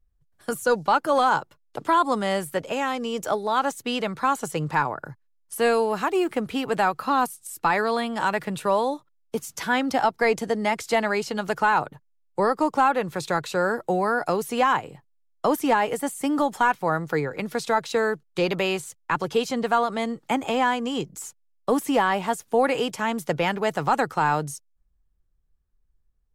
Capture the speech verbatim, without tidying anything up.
So buckle up. The problem is that A I needs a lot of speed and processing power. So how do you compete without costs spiraling out of control? It's time to upgrade to the next generation of the cloud. Oracle Cloud Infrastructure, or O C I. O C I is a single platform for your infrastructure, database, application development, and A I needs. O C I has four to eight times the bandwidth of other clouds